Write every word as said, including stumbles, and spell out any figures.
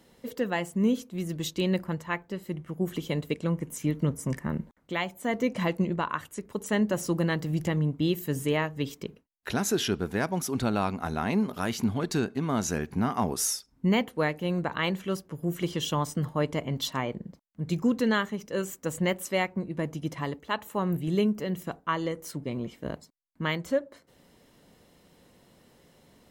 Die Hälfte weiß nicht, wie sie bestehende Kontakte für die berufliche Entwicklung gezielt nutzen kann. Gleichzeitig halten über achtzig Prozent das sogenannte Vitamin B für sehr wichtig. Klassische Bewerbungsunterlagen allein reichen heute immer seltener aus. Networking beeinflusst berufliche Chancen heute entscheidend. Und die gute Nachricht ist, dass Netzwerken über digitale Plattformen wie LinkedIn für alle zugänglich wird. Mein Tipp?